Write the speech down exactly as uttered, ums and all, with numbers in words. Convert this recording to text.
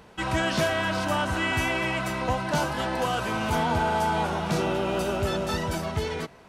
Que j'ai choisi aux quatre coins du monde.